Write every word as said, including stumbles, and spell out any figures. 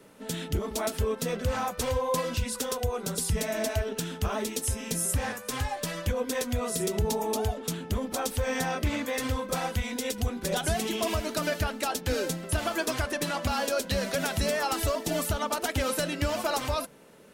Nous pouvons flotter drapeau jusqu'en haut dans le ciel. Haïti sept, yo même yo zéro. Nous pas faire abîmer, nous pas venir pour nous perdre. Dans l'équipe, on nous comme quatre quatre deux. Ça va plus pour quatre bien à bail deux. Grenadier à la sauce, on s'en a attaqué. C'est l'union fait la force.